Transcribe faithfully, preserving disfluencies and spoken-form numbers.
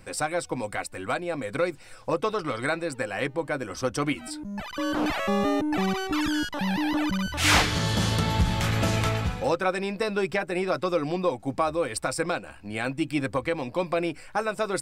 de sagas como Castlevania, Metroid o todos los grandes de la época de los ocho bits. Otra de Nintendo y que ha tenido a todo el mundo ocupado esta semana. Niantic y The Pokémon Company han lanzado